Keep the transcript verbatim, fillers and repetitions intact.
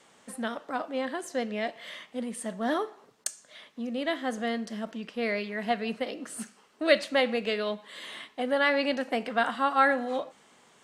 has not brought me a husband yet. And he said, well, you need a husband to help you carry your heavy things, which made me giggle. And then I began to think about how our